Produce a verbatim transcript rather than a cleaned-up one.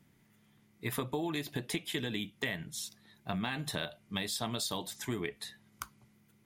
If a ball is particularly dense, a manta may somersault through it.